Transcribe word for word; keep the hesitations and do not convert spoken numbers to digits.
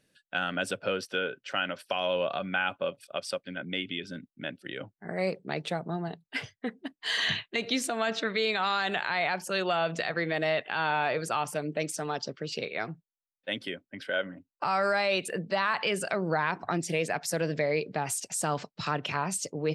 um, as opposed to trying to follow a map of, of something that maybe isn't meant for you. All right. Mic drop moment. Thank you so much for being on. I absolutely loved every minute. Uh, it was awesome. Thanks so much. I appreciate you. Thank you. Thanks for having me. All right. That is a wrap on today's episode of the Very Best Self podcast with